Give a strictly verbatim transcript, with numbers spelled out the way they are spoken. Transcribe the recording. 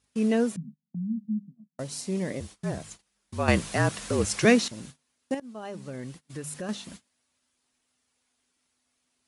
He knows are sooner impressed by an apt illustration than by learned discussion.